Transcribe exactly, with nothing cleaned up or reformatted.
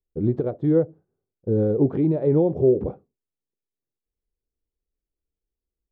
literatuur uh, Oekraïne enorm geholpen.